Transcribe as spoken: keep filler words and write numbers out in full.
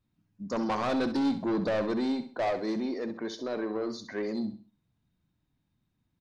The Mahanadi, Godavari, Kaveri and Krishna rivers drain